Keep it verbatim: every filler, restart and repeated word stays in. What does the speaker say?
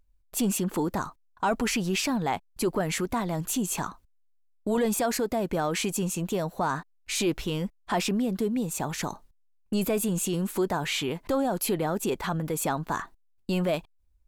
进行辅导，而不是一上来就灌输大量技巧。无论销售代表是进行电话、视频还是面对面销售，你在进行辅导时都要去了解他们的想法，因为